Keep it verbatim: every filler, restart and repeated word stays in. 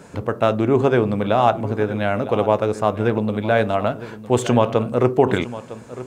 ബന്ധപ്പെട്ട ദുരൂഹതയൊന്നുമില്ല, ആത്മഹത്യ തന്നെയാണ്, കൊലപാതക സാധ്യതകളൊന്നുമില്ല എന്നാണ് പോസ്റ്റ്മോർട്ടം റിപ്പോർട്ടിൽ